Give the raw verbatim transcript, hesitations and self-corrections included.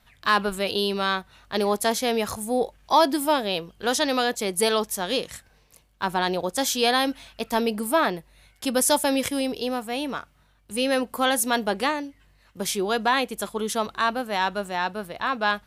אבא ואמא, אני רוצה שהם יחוו עוד דברים. לא שאני אומרת שאת זה לא צריך, אבל אני רוצה שיהיה להם את המגוון, כי בסוף הם יחיו עם אמא ואמא. ואם הם כל הזמן בגן, בשיעורי בית יצטרכו לרשום אבא ואבא ואבא ואבא,